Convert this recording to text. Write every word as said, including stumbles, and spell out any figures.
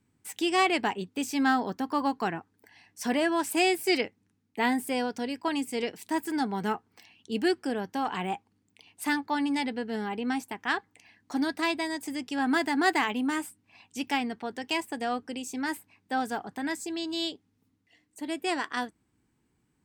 隙があれば言ってしまう男心、それを制する、男性を虜にするふたつのもの、胃袋とあれ。参考になる部分はありましたか？この対談の続きはまだまだあります。次回のポッドキャストでお送りします。どうぞお楽しみに。それでは会う。